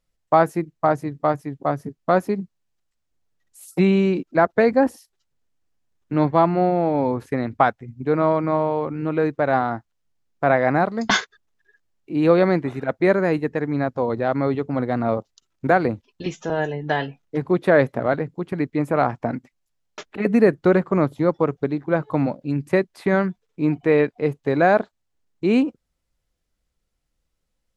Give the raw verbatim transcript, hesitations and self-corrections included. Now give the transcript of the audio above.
Fácil, fácil, fácil, fácil, fácil. Si la pegas, nos vamos en empate. Yo no, no, no le doy para, para ganarle. Y obviamente, si la pierde, ahí ya termina todo. Ya me voy yo como el ganador. Dale, Listo, dale, dale. escucha esta, ¿vale? Escúchala y piénsala bastante. ¿Qué director es conocido por películas como Inception, Interestelar y